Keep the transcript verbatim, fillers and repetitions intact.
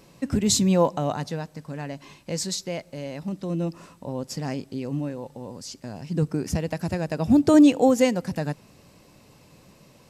苦しみを味わってこられ、そして本当の辛い思いをひどくされた方々が本当に大勢の方々